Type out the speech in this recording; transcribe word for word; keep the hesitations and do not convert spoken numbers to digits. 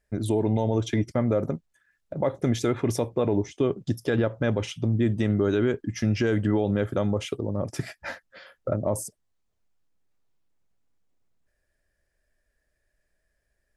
Zorunlu olmadıkça gitmem derdim. E, baktım işte bir fırsatlar oluştu. Git gel yapmaya başladım. Bildiğim böyle bir üçüncü ev gibi olmaya falan başladı bana artık. Ben az